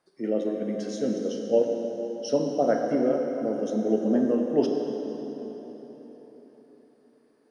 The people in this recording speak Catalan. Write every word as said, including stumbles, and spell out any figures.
I les organitzacions de suport són part activa del desenvolupament del clúster.